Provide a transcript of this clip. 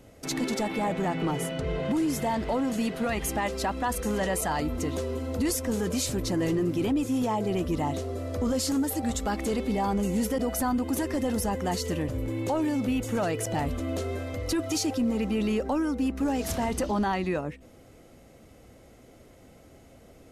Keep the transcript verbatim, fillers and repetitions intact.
Kaçacak yer bırakmaz. Bu yüzden Oral-B Pro Expert çapraz kıllara sahiptir. Düz kıllı diş fırçalarının giremediği yerlere girer. Ulaşılması güç bakteri plağını yüzde doksan dokuza kadar uzaklaştırır. Oral-B Pro Expert. Türk Diş Hekimleri Birliği Oral-B Pro Expert'i onaylıyor.